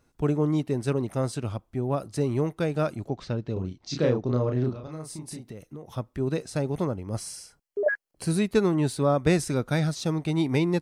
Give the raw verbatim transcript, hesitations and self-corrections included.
ポリゴン にてんゼロ に関する発表は全よんかいが予告されており、次回行われるガバナンスについての発表で最後となります。続いてのニュースは、ベースが開発者向けにメインネッ